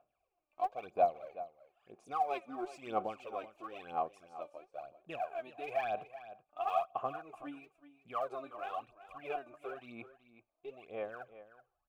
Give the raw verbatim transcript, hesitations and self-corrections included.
I'll put it that way. It's not like we were seeing a bunch of like three and outs and stuff like that. Yeah, I mean, they had uh, one hundred three yards on the ground, three hundred thirty in the air,